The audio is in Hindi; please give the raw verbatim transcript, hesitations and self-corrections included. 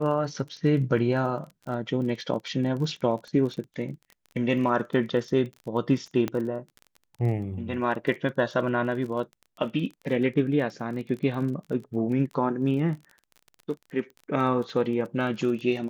अ, सबसे बढ़िया अ, जो नेक्स्ट ऑप्शन है वो स्टॉक्स ही हो सकते हैं। इंडियन मार्केट जैसे बहुत ही स्टेबल है। इंडियन हुँ। मार्केट में पैसा बनाना भी बहुत अभी रिलेटिवली आसान है क्योंकि हम एक बूमिंग इकोनॉमी है। तो क्रिप अ, सॉरी अपना जो ये हमारा